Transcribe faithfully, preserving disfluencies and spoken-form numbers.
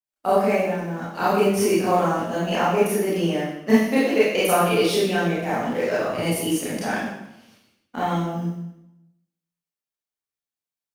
Okay, Donna, I'll get to hold on, let me I'll get to the DM. It's on it should be on your calendar, though, and it's Eastern Time. Um